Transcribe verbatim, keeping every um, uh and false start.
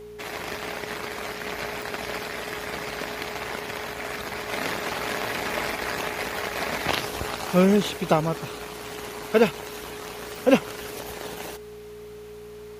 어이씨, 비 다 맞다. 가자. 가자.